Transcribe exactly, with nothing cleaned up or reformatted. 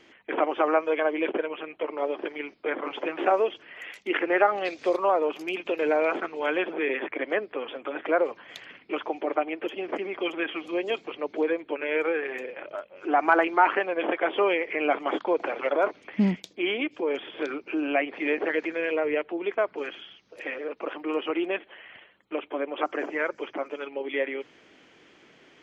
Estamos hablando de que en Avilés tenemos en torno a doce mil perros censados y generan en torno a dos mil toneladas anuales de excrementos. Entonces, claro, los comportamientos incívicos de sus dueños pues no pueden poner eh, la mala imagen, en este caso, en, en las mascotas, ¿verdad? Mm. Y pues la incidencia que tienen en la vía pública, pues, eh, por ejemplo, los orines los podemos apreciar pues tanto en el mobiliario